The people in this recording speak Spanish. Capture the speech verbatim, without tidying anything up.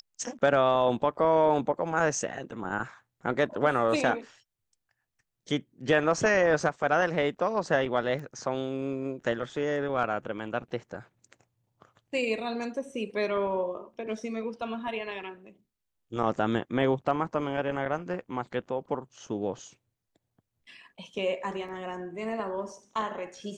pero un poco, un poco más decente, más. Aunque, bueno, o sea, Sí, qui- yéndose, o sea, fuera del hate y todo, o sea, igual es, son Taylor Swift y Guara, tremenda artista. sí, realmente sí, pero, pero sí me gusta más Ariana Grande. No, también, me gusta más también Ariana Grande, más que todo por su voz. Es que Ariana Grande tiene la voz